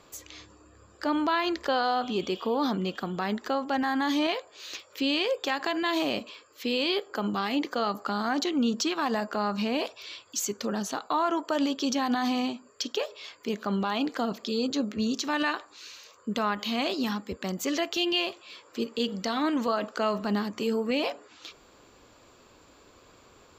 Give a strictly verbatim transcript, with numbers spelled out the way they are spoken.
Combined curve, ये देखो हमने कंबाइंड कर्व बनाना है। फिर क्या करना है, फिर कंबाइंड कर्व का जो नीचे वाला कर्व है इसे थोड़ा सा और ऊपर लेके जाना है, ठीक है। फिर कंबाइंड कर्व के जो बीच वाला डॉट है यहाँ पे पेंसिल रखेंगे। फिर एक डाउनवर्ड कर्व बनाते हुए